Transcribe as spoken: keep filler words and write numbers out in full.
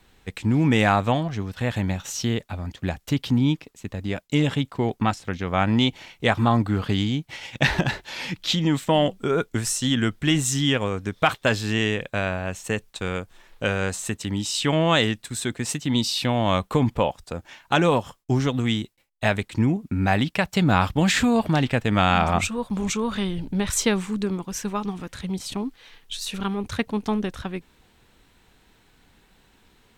avec nous. Mais avant, je voudrais remercier avant tout la technique, c'est-à-dire Enrico Mastrogiovanni et Armand Guri, qui nous font eux aussi le plaisir de partager euh, cette, euh, cette émission et tout ce que cette émission euh, comporte. Alors, aujourd'hui, avec nous, Malika Temar. Bonjour Malika Temar. Bonjour, bonjour et merci à vous de me recevoir dans votre émission. Je suis vraiment très contente d'être avec vous.